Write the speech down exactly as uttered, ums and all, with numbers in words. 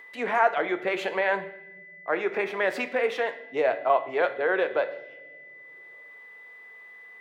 If you had, are you a patient man? Are you a patient man? Is he patient? Yeah. Oh, yep, there it is. But